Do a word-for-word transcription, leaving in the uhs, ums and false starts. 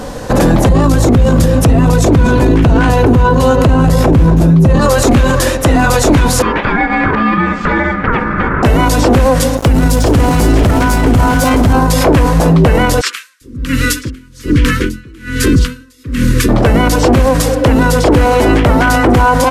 Девочка, девочка летает в облаках. Девочка, девочка вся. Девочка, девочка, девочка.